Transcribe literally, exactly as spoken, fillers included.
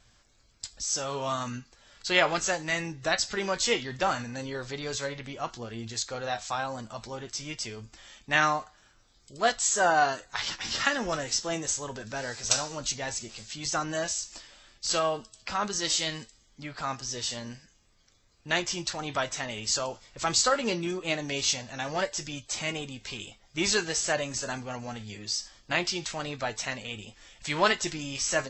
So um, so yeah, once that, and then that's pretty much it. You're done, and then your video is ready to be uploaded. You just go to that file and upload it to YouTube. Now, let's. Uh, I, I kind of want to explain this a little bit better because I don't want you guys to get confused on this. So composition, new composition, nineteen twenty by ten eighty. So if I'm starting a new animation and I want it to be ten eighty p, these are the settings that I'm going to want to use. nineteen twenty by ten eighty. If you want it to be seven